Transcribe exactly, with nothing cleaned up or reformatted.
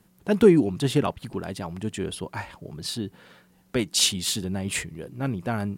但对于我们这些老屁股来讲，我们就觉得说，哎，我们是被歧视的那一群人。那你当然